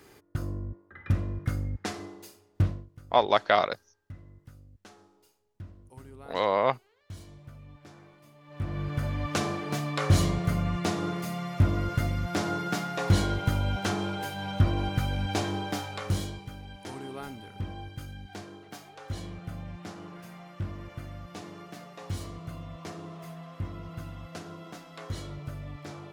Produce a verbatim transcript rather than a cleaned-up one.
Allah kahretsin. Oh.